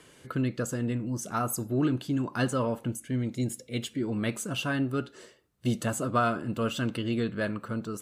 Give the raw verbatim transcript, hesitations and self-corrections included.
Kündigt, dass er in den U S A sowohl im Kino als auch auf dem Streamingdienst H B O Max erscheinen wird. Wie das aber in Deutschland geregelt werden könnte,